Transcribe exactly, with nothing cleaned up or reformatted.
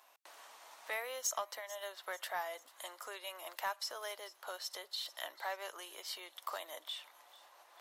Various alternatives were tried, including encapsulated postage and privately issued coinage.